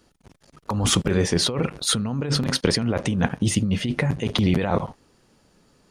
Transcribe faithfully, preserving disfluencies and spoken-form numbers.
Como su predecesor, su nombre es una expresión latina y significa "equilibrado".